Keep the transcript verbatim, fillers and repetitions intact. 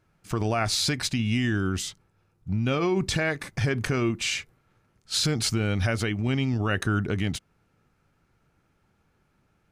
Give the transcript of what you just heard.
for the last sixty years. No Tech head coach since then has a winning record against